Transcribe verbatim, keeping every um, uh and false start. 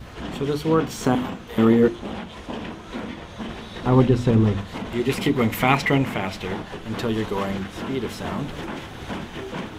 So this word sound barrier, I would just say like, you just keep going faster and faster until you're going speed of sound.